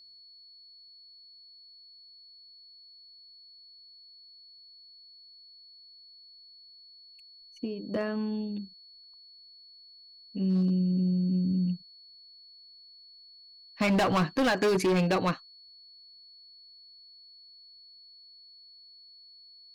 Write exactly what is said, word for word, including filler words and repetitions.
Thì đang ừm, hành động à? Tức là từ chỉ hành động à?